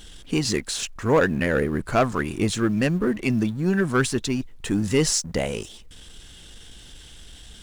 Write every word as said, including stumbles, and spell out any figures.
His extraordinary recovery is remembered in the university to this day.